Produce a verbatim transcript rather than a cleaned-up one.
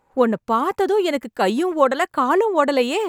உன்ன பாத்ததும் எனக்கு கையும் ஓடல, காலும் ஓடலயே.